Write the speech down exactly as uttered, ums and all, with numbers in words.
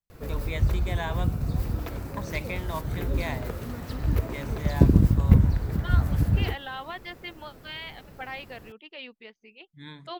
UPSC के अलावा second option क्या है, जैसे आप उसको? हाँ, उसके अलावा जैसे मैं अभी पढ़ाई कर रही हूँ, ठीक है, यूपीएससी की, तो